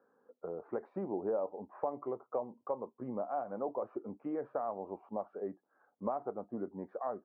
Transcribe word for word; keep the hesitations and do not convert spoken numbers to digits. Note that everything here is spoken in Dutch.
uh, flexibel, heel erg ontvankelijk, kan, kan dat prima aan. En ook als je een keer 's avonds of 's nachts eet, maakt dat natuurlijk niks uit.